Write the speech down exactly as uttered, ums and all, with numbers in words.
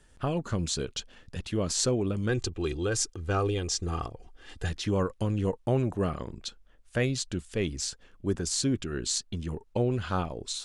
How comes it that you are so lamentably less valiant now, that you are on your own ground, face to face with the suitors in your own house?